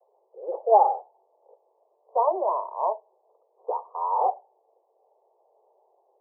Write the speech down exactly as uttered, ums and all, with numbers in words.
一会儿，小鸟，小孩。